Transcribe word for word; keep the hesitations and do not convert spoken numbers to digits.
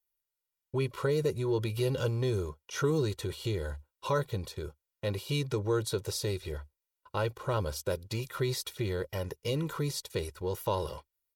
We pray that you will begin anew truly to hear, hearken to, and heed the words of the Savior. I promise that decreased fear and increased faith will follow.